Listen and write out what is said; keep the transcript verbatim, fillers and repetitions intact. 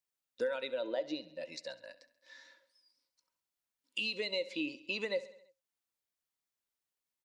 They're not even alleging that he's done that. Even if he, even if